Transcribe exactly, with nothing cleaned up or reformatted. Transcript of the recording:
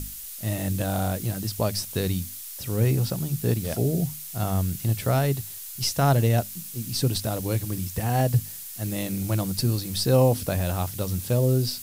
And, uh, you know, this bloke's thirty-three or something, thirty-four yeah. um, in a trade. He started out, he sort of started working with his dad and then went on the tools himself. They had half a dozen fellas.